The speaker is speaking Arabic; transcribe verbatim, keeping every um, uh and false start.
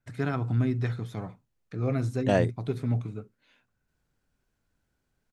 افتكرها بكون ميت ضحك بصراحه، اللي هو انا ازاي اي. اتحطيت في الموقف ده.